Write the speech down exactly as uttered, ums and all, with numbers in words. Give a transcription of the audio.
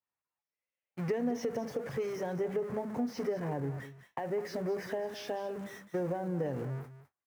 Il donne à cette entreprise un développement considérable avec son beau-frère Charles de Wendel.